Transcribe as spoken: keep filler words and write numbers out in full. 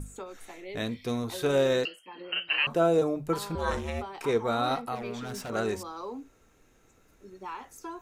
Entonces trata de un personaje que va a una sala de